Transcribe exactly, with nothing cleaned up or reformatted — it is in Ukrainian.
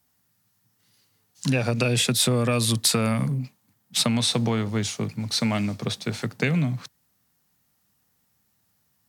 Я гадаю, що цього разу це само собою вийшло максимально просто ефективно.